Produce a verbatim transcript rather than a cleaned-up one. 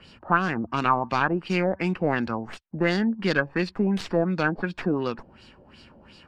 Prime on our body care and candles. Then get a fifteen stem bunch of tulips.